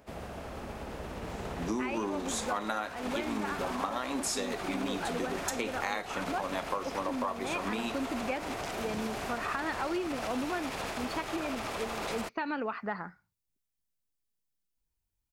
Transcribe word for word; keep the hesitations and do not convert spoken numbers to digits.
Gurus are not giving you the mindset you need to do to take action on that first rental property. For me, كنت بجد يعني فرحانه قوي من عموما من شكل السما لوحدها.